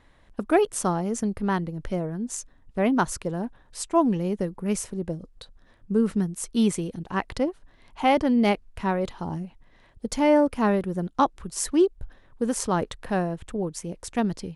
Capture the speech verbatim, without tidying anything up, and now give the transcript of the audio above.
Of great size and commanding appearance, very muscular, strongly though gracefully built, movements easy and active, head and neck carried high, the tail carried with an upward sweep, with a slight curve towards the extremity.